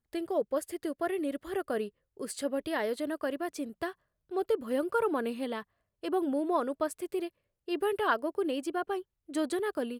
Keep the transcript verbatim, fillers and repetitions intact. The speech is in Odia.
ବ୍ୟକ୍ତିଙ୍କ ଉପସ୍ଥିତି ଉପରେ ନିର୍ଭର କରି ଉତ୍ସବଟି ଆୟୋଜନ କରିବା ଚିନ୍ତା ମୋତେ ଭୟଙ୍କର ମନେହେଲା, ଏବଂ ମୁଁ ମୋ ଅନୁପସ୍ଥିତିରେ ଇଭେଣ୍ଟ ଆଗକୁ ନେଇଯିବା ପାଇଁ ଯୋଜନା କଲି।